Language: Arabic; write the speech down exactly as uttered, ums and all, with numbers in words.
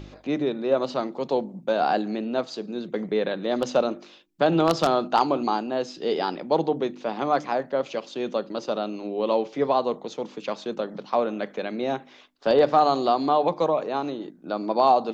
كتير اللي هي مثلا كتب علم النفس بنسبة كبيرة، اللي هي مثلا فن مثلا التعامل مع الناس، إيه يعني برضه بتفهمك حاجات كده في شخصيتك مثلا، ولو في بعض القصور في شخصيتك بتحاول انك ترميها. فهي فعلا لما بقرأ، يعني لما بقعد